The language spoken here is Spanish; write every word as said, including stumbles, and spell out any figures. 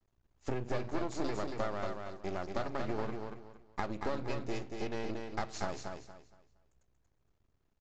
Frente al coro se levantaba el altar mayor, habitualmente en el ábside.